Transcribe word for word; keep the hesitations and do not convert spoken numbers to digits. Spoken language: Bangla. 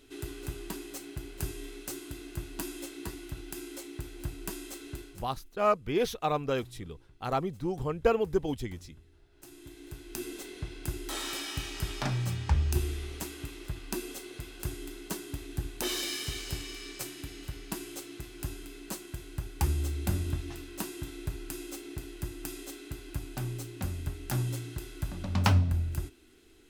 বাসটা বেশ আরামদায়ক ছিল আর আমি দু ঘন্টার মধ্যে পৌঁছে গেছি।